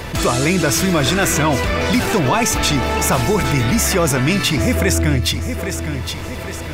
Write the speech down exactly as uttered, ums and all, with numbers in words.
Além da sua imaginação, Lipton Ice Tea, sabor deliciosamente refrescante. Refrescante.